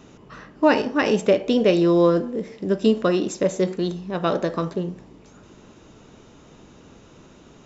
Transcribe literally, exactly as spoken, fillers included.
what what is that thing that you were looking for it specifically about the complaint